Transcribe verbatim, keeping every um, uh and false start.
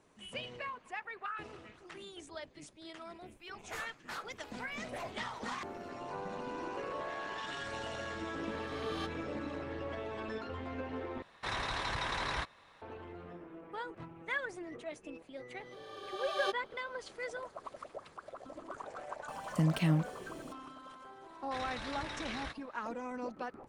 Seatbelts, everyone! Please let this be a normal field trip. With a friend? No! Well, that was an interesting field trip. Can we go back now, Miss Frizzle? Then count. Oh, I'd like to help you out, Arnold, but